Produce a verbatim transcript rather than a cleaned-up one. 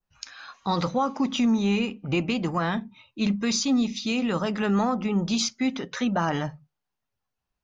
En droit coutumier des Bédouins, il peut signifier le règlement d'une dispute tribale.